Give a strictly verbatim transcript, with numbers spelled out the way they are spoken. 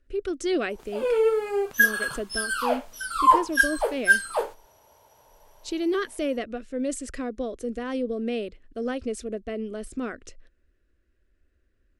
People do, I think, Margaret said thoughtfully, because we're both fair. She did not say that but for Missus Carr-Boldt's invaluable maid, the likeness would have been less marked.